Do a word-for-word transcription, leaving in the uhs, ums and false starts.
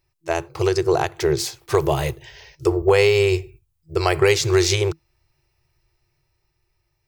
that political actors provide, the way the migration regime